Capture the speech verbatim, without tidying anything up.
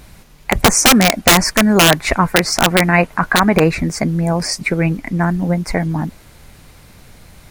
At the summit, Bascon Lodge offers overnight accommodations and meals during non-winter months.